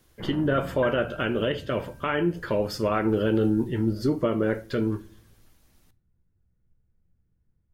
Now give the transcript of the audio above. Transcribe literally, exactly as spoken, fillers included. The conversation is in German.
Kinder fordert ein Recht auf Einkaufswagenrennen in Supermärkten.